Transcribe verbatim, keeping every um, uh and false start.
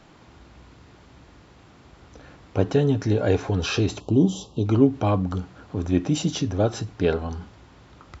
Потянет ли айфон шесть плюс игру пабг в две тысячи двадцать первом?